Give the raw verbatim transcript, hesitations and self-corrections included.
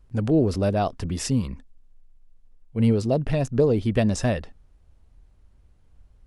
Nabul was led out to be seen. When he was led past Billy, he bent his head.